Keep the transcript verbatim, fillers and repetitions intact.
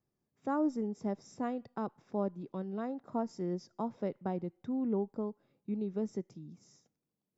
thousands have signed up for the online courses offered by the two local universities